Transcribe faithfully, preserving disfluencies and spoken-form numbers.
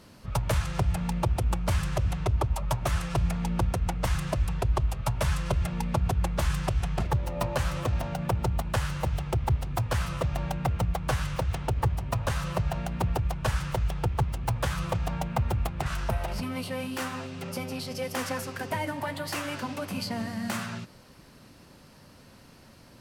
心理学应用，渐进世界才加速，可带动观众心理同步提升。